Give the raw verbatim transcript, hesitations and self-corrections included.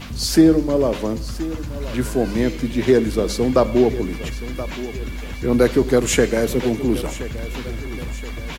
ser uma alavanca de fomento e de realização da boa política. E onde é que eu quero chegar a essa conclusão?